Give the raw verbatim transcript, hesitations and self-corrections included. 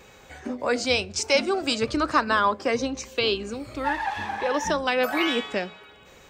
Ô, gente, teve um vídeo aqui no canal que a gente fez um tour pelo celular da Bonita.